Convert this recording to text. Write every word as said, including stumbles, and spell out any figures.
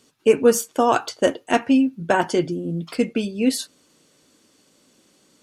It was thought that epibetadine could be useful.